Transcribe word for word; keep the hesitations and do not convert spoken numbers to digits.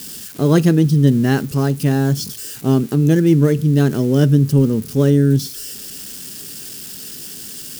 Uh, like I mentioned in that podcast, um, I'm going to be breaking down eleven total players.